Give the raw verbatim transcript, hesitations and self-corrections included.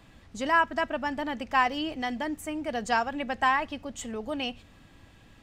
जिला आपदा प्रबंधन अधिकारी नंदन सिंह रजावर ने बताया कि कुछ लोगों ने